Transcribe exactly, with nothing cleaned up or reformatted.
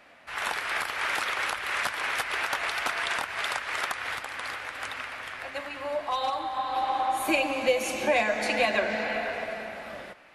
And then we will all sing this prayer together.